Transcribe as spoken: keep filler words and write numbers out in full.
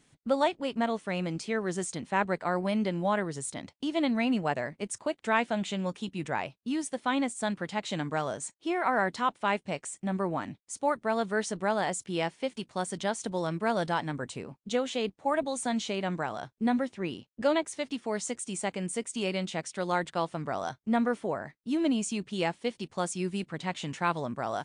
The lightweight metal frame and tear-resistant fabric are wind and water-resistant. Even in rainy weather, its quick dry function will keep you dry. Use the finest sun protection umbrellas. Here are our top five picks. Number one. Sportbrella Versabrella S P F fifty plus Adjustable Umbrella. Number two. Joshade Portable Sunshade Umbrella. Number three. Gonex fifty-four sixty second sixty-eight inch Extra Large Golf Umbrella. Number four. Umanis U P F fifty plus U V Protection Travel Umbrella.